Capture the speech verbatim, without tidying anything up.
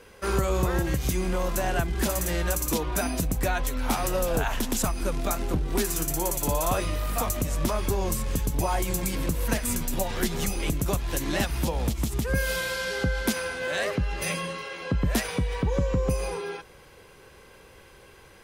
You know that I'm coming up, go back to Godric Hollow. Talk about the wizard world, but all you fucking muggles. Why you even flexing, Porter? You ain't got the levels. Hey, hey.